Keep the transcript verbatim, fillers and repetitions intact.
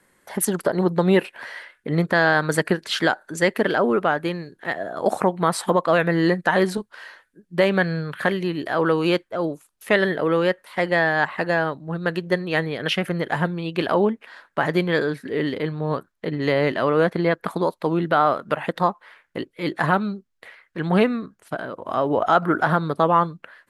تحسش بتأنيب الضمير ان انت ما ذاكرتش. لا، ذاكر الاول وبعدين آه، اخرج مع اصحابك او اعمل اللي انت عايزه. دايما خلي الاولويات، او فعلا الاولويات حاجه حاجه مهمه جدا. يعني انا شايف ان الاهم يجي الاول، بعدين ال ال المو ال الاولويات اللي هي بتاخد وقت طويل بقى براحتها. ال- الاهم المهم ف... او قبله الاهم طبعا.